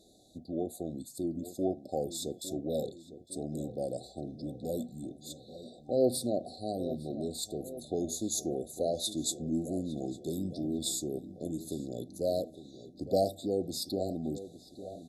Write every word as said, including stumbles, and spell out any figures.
The dwarf only thirty-four parsecs away. It's only about a hundred light years. While it's not high on the list of closest or fastest moving or dangerous or anything like that, the backyard astronomers